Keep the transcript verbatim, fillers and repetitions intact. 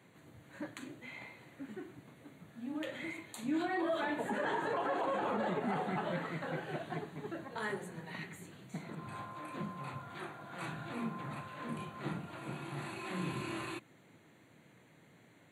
You were, you were in the front seat. I was in the back seat.